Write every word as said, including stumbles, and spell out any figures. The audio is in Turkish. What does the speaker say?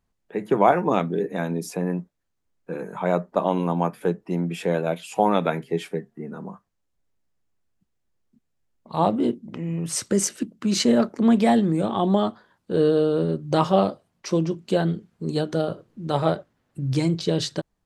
Peki var mı abi yani senin e, hayatta anlam atfettiğin bir şeyler sonradan keşfettiğin ama? Abi m, spesifik bir şey aklıma gelmiyor ama e, daha çocukken ya da daha genç yaşta